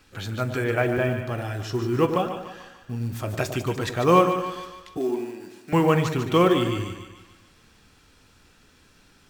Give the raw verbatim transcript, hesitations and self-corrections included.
representante de Guideline para el sur de Europa, un fantástico pescador, un muy buen instructor y